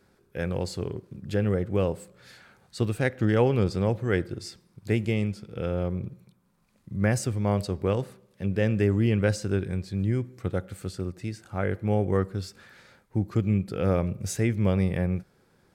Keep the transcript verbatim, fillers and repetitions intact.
and also generate wealth. So the factory owners and operators, they gained um, massive amounts of wealth, and then they reinvested it into new productive facilities, hired more workers who couldn't um, save money and